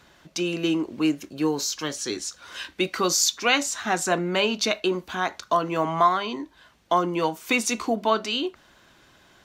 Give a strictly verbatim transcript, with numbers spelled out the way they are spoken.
dealing with your stresses, because stress has a major impact on your mind, on your physical body.